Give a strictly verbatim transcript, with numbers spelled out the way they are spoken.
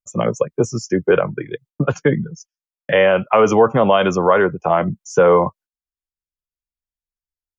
And I was like, this is stupid. I'm leaving. I'm not doing this. And I was working online as a writer at the time. So